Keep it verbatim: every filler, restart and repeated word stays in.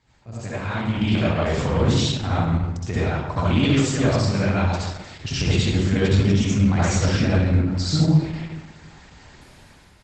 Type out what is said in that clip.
Was der Hagi dabei für euch. Ähm, der Cornelius hier aus Miteinander hat Gespräche geführt mit diesen Meisterschülern zu